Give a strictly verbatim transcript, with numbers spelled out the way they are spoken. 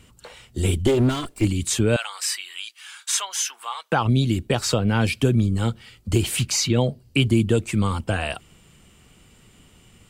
Les déments et les tueurs en série sont souvent parmi les personnages dominants des fictions et des documentaires.